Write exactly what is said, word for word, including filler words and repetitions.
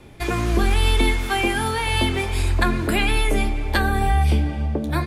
I'm waiting for you, baby. I'm crazy. Oh yeah. I'm